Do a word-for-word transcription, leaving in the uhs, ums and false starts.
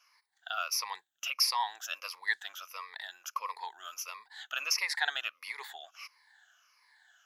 Uh, someone takes songs and does weird things with them and quote-unquote ruins them, but in this case kind of made it beautiful.